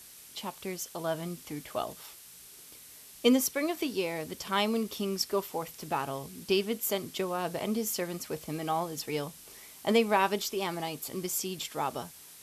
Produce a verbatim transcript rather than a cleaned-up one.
chapters eleven through twelve. In the spring of the year, the time when kings go forth to battle, David sent Joab and his servants with him and all Israel, and they ravaged the Ammonites and besieged Rabbah.